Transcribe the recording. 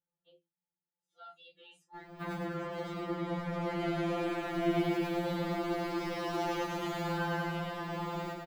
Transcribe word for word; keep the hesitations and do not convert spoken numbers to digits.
Fluffy bass.